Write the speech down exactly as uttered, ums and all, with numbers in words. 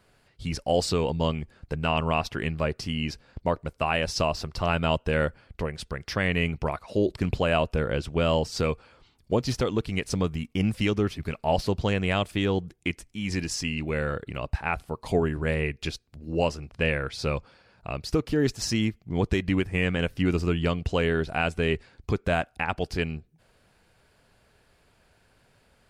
He's also among the non-roster invitees. Mark Mathias saw some time out there during spring training. Brock Holt can play out there as well. So once you start looking at some of the infielders who can also play in the outfield, it's easy to see where, you know, a path for Corey Ray just wasn't there. So I'm still curious to see what they do with him and a few of those other young players as they put that Appleton